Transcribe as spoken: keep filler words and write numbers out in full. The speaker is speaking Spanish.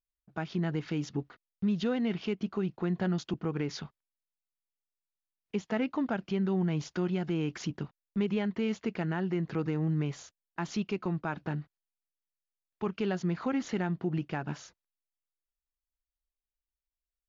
Página de Facebook, Mi Yo Energético, y cuéntanos tu progreso. Estaré compartiendo una historia de éxito mediante este canal dentro de un mes, así que compartan, porque las mejores serán publicadas.